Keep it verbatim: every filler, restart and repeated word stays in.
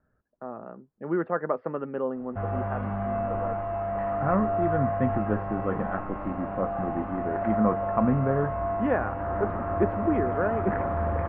Um, and we were talking about some of the middling ones that we haven't seen so far. I don't even think of this as like an Apple T V Plus movie either, even though it's coming there. Yeah, it's, it's weird, right?